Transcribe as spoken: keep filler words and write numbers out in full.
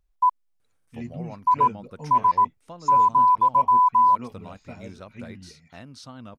For more on Clermont the Channel, follow the live blog, watch the nightly news updates, and sign up